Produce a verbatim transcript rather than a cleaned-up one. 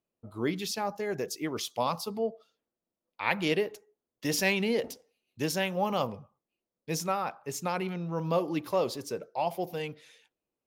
egregious out there that's irresponsible, I get it. This ain't it. This ain't one of them. It's not. It's not even remotely close. It's an awful thing.